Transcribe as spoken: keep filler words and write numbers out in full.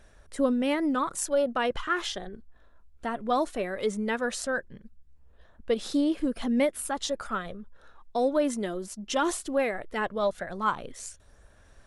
To a man not swayed by passion, that welfare is never certain. But he who commits such a crime always knows just where that welfare lies.